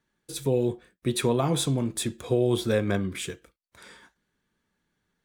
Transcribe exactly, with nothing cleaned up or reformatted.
First of all, be to allow someone to pause their membership.